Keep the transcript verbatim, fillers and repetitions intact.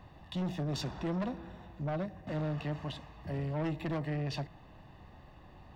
quince de septiembre, ¿vale? En el que pues eh, hoy creo que se